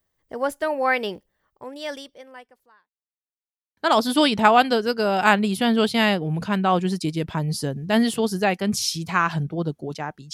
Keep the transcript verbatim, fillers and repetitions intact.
There was no warning, only a leap in like a flash. 那老实说，以台湾的这个案例，虽然说现在我们看到就是节节攀升，但是说实在跟其他很多的国家比起